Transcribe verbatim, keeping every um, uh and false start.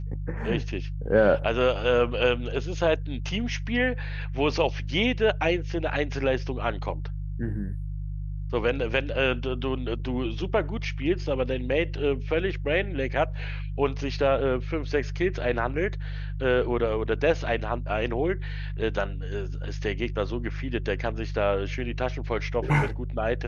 Richtig. Ja. Also ähm, ähm, es ist halt ein Teamspiel, wo es auf jede einzelne Einzelleistung ankommt. Mhm. So, wenn, wenn äh, du, du super gut spielst, aber dein Mate äh, völlig Brainlag hat und sich da äh, fünf, sechs Kills einhandelt äh, oder, oder Deaths einhand, einholt, äh, dann äh, ist der Gegner so gefeedet, der kann sich da schön die Taschen voll stopfen mit guten Items.